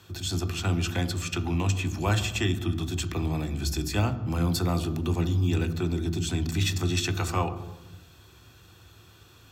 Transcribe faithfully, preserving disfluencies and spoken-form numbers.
Wytyczne zapraszają mieszkańców, w szczególności właścicieli, których dotyczy planowana inwestycja, mająca nazwę budowa linii elektroenergetycznej dwieście dwadzieścia kV